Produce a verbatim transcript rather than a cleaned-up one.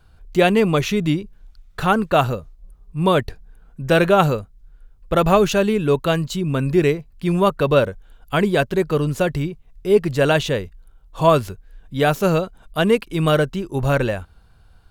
त्याने मशिदी, खानकाह, मठ, दरगाह, प्रभावशाली लोकांची मंदिरे किंवा कबर आणि यात्रेकरूंसाठी एक जलाशय, हॉझ यासह अनेक इमारती उभारल्या.